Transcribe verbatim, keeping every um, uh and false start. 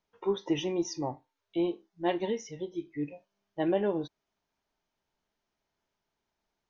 pousse des gémissements, et, malgré ses ridicules, la malheureuse